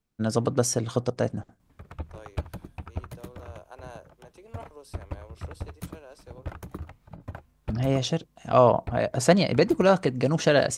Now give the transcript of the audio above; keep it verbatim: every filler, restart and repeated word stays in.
نظبط بس الخطة بتاعتنا. طيب في دولة، انا ما تيجي نروح روسيا؟ ما مش روسيا دي في شرق اسيا برضه؟ هي شرق اه هي- ثانية، البلاد دي كلها كانت جنوب شرق